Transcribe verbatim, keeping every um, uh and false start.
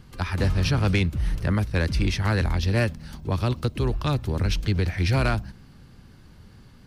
أحداث شغب تمثلت في إشعال العجلات وغلق الطرقات والرشق بالحجارة